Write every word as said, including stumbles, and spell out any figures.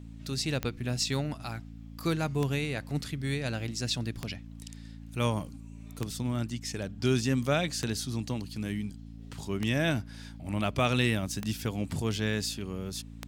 Aussi, la population a collaboré, a contribué à la réalisation des projets. Alors, comme son nom l'indique, c'est la deuxième vague, ça laisse sous-entendre qu'il y en a eu une première. On en a parlé, hein, de ces différents projets sur, sur